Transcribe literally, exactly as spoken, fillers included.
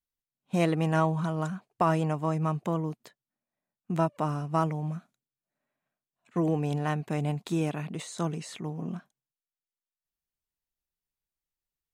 Helminauhalla painovoiman polut, vapaa valuma. Ruumiin lämpöinen kierähdys solisluulla.